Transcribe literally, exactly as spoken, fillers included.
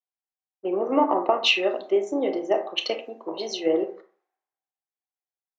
Les mouvements en peinture désignent des approches techniques ou visuelles.